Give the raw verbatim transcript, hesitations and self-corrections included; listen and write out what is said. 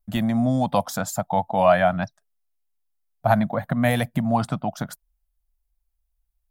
niin muutoksessa koko ajan, että vähän niin kuin ehkä meillekin muistutukseksi